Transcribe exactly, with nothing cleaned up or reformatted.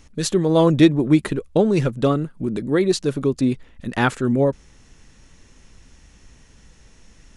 Mister Malone did what we could only have done with the greatest difficulty, and after more